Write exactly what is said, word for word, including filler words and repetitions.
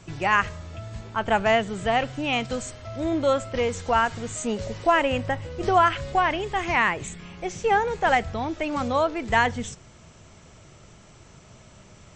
ligar através do zero quinhentos, um dois três quatro cinco quarenta e doar quarenta reais. Este ano o Teleton tem uma novidade